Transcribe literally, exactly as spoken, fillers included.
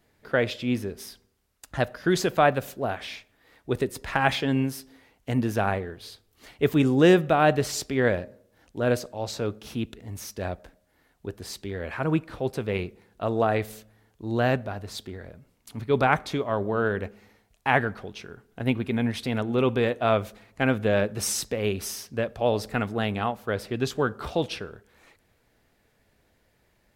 Christ Jesus, have crucified the flesh with its passions and desires. If we live by the Spirit, let us also keep in step with the Spirit. How do we cultivate a life led by the Spirit? If we go back to our word, agriculture, I think we can understand a little bit of kind of the, the space that Paul's kind of laying out for us here. This word culture.